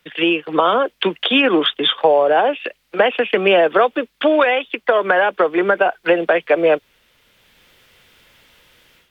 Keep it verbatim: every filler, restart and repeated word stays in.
δείγμα του κύρους της χώρας μέσα σε μια Ευρώπη που έχει τρομερά προβλήματα, δεν υπάρχει καμία